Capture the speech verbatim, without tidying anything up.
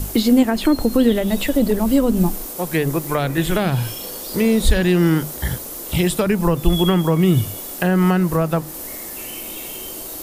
Génération à propos de la nature et de l'environnement. Oke, ikut berarti sudah. Mi serim history bro, tumpunan bro mi. Eman bro,